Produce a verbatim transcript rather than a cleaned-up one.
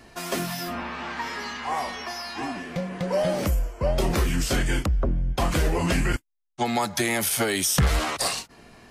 The way you shake it, I can't believe it on my damn face.